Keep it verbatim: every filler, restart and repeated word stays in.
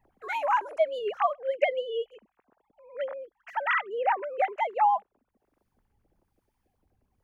ไม่ว่ามึงจะหนีเขามึงจะหนีมึงขนาดนี้แล้วมึงยังจะยอม